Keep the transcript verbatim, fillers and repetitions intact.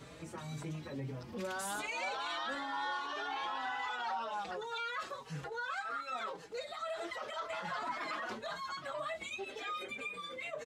Isang sing talaga. Wow! Sing! Wow! Wow! Wow! Nila ko naman nagkakita!